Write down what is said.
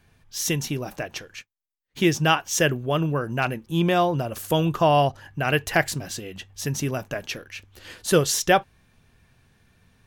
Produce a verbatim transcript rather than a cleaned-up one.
since he left that church. He has not said one word, not an email, not a phone call, not a text message since he left that church. So step